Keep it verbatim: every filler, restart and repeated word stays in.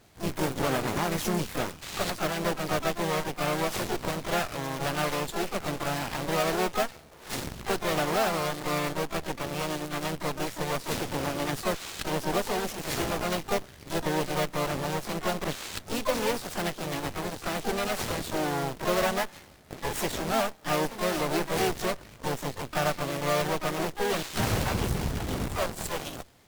incluso la abogada de su hija. Estamos hablando del contrato que va a hacer contra eh, la madre de su hija, contra Andrea Del Boca, contra el abogado de Del Boca, que también en un momento dice o hace que lo amenazó. Pero si vos sabés que se firma con esto, yo te voy a llevar todas las medidas en contra. Y también Susana Jiménez, porque Susana Jiménez en su programa se sumó a esto, lo dio por hecho, que se estaba con Andrea Del Boca en el estudio.